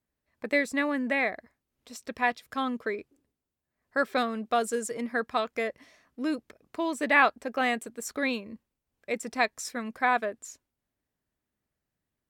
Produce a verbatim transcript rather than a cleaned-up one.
But there's no one there, just a patch of concrete. Her phone buzzes in her pocket. Loop pulls it out to glance at the screen. It's a text from Kravitz.